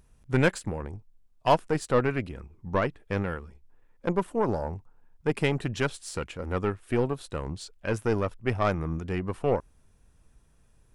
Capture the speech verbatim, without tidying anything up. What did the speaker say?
The next morning, off they started again, bright and early, and before long they came to just such another field of stones as they left behind them the day before.